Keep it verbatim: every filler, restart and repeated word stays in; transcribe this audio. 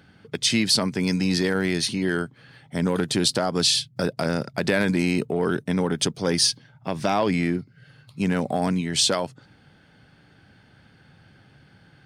achieve something in these areas here in order to establish a, a identity or in order to place a value, you know, on yourself.